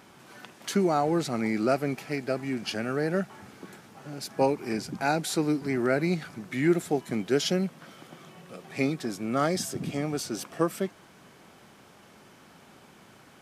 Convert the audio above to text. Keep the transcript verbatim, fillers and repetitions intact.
Two hours on an eleven K W generator. This boat is absolutely ready. Beautiful condition. The paint is nice. The canvas is perfect.